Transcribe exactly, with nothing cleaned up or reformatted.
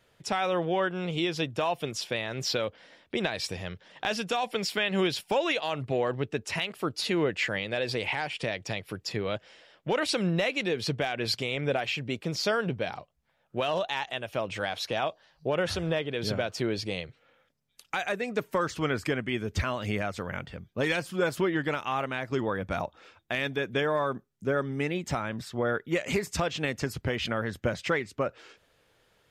Tyler Warden, he is a Dolphins fan, so be nice to him. As a Dolphins fan who is fully on board with the Tank for Tua train, that is a hashtag Tank for Tua, what are some negatives about his game that I should be concerned about? Well, at N F L Draft Scout, what are some negatives yeah. about Tua's game? I, I think the first one is going to be the talent he has around him. Like that's that's what you're going to automatically worry about. And that there are there are many times where, yeah, his touch and anticipation are his best traits, but